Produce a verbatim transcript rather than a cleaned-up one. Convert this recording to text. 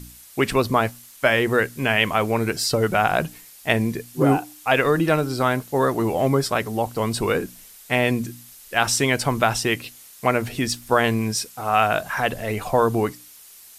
which was my favorite name. I wanted it so bad. And right. we, I'd already done a design for it. We were almost like locked onto it. And our singer, Tom Vasek, one of his friends uh, had a horrible